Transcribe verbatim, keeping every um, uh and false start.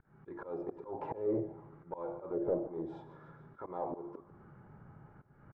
because it's okay, but other companies come out with